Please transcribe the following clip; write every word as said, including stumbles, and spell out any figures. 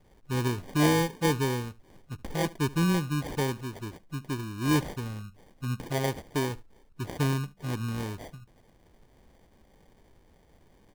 whether here or there, attached with any of these soldiers is equally reassuring and calls forth the same admiration.